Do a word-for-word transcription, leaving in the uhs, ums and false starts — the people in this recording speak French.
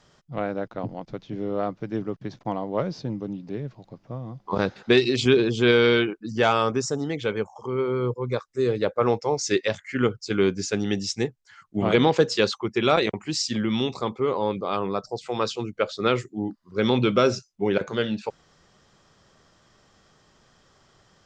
Ouais, d'accord. Bon, toi, tu veux un peu développer ce point-là. Ouais, c'est une bonne idée, pourquoi pas, hein. Ouais, mais je, je, il y a un dessin animé que j'avais re-regardé euh, il y a pas longtemps, c'est Hercule, c'est le dessin animé Disney, où Ouais, vraiment en fait il y a ce côté-là et en plus il le montre un peu en, en la transformation du personnage où vraiment de base, bon, il a quand même une forme